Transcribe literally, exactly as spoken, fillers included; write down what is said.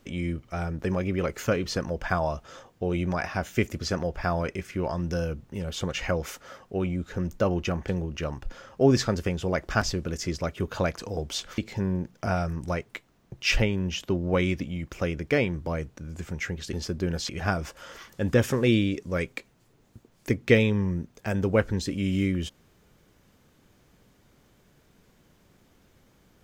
you um, they might give you like thirty percent more power, or you might have fifty percent more power if you're under, you know, so much health, or you can double jump, single jump, all these kinds of things, or like passive abilities like you'll collect orbs. You can um, like change the way that you play the game by the different trinkets instead of doing this that you have. And definitely like the game and the weapons that you use